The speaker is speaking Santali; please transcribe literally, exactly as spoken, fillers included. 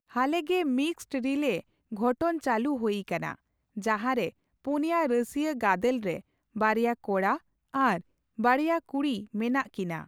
ᱦᱟᱞᱮᱜᱮ ᱢᱤᱠᱥᱰ ᱨᱤᱞᱮ ᱜᱷᱚᱴᱚᱱ ᱪᱟᱹᱞᱩ ᱦᱩᱭ ᱠᱟᱱᱟ, ᱡᱟᱦᱟᱸᱨᱮ ᱯᱩᱱᱭᱟ ᱨᱟᱹᱥᱤᱭᱟᱹ ᱜᱟᱫᱮᱞ ᱨᱮ ᱵᱟᱨᱭᱟ ᱠᱚᱲᱟ ᱟᱨ ᱵᱟᱨᱭᱟ ᱠᱩᱲᱤ ᱢᱮᱱᱟᱜ ᱠᱤᱱᱟ ᱾